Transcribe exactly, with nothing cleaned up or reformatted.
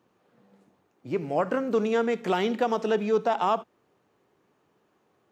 ये मॉडर्न दुनिया में क्लाइंट का मतलब ये होता है आप